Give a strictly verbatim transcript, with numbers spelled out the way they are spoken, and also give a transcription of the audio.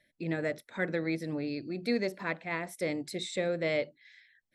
you know, that's part of the reason we we do this podcast, and to show that